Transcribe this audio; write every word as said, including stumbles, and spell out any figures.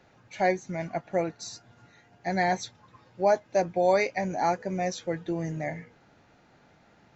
tribesmen approached and asked what the boy and the alchemist were doing there.